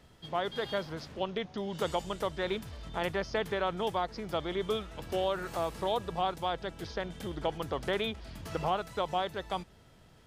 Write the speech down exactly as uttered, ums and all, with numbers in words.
Biotech has responded to the government of Delhi, and it has said there are no vaccines available for uh, for the Bharat Biotech to send to the government of Delhi. The Bharat uh, Biotech company